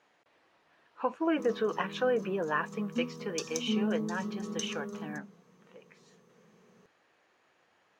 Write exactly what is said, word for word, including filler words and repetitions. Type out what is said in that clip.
Hopefully this will actually be a lasting fix to the issue and not just a short-term fix.